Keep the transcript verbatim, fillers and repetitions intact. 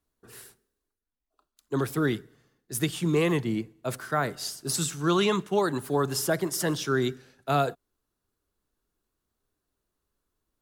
Number three is the humanity of Christ. This was really important for the second century uh,